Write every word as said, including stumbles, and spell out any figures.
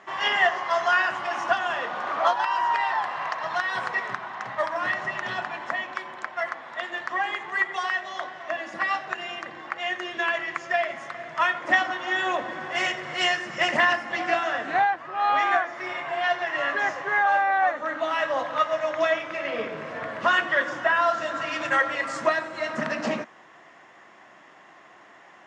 It's Alaska's time. Alaska, Alaska are rising up and taking part in the great revival that is happening in the United States. I'm telling you, it is. It has begun. Yes, we are seeing evidence of, of revival, of an awakening. Hundreds, thousands even are being swept into the kingdom.